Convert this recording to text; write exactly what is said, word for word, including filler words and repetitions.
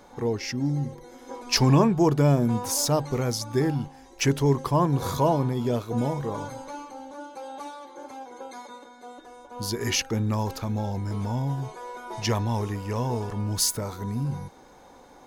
راشوب، چنان بردند صبر از دل که ترکان خان یغما را. ز عشق ناتمام ما جمال یار مستغنی،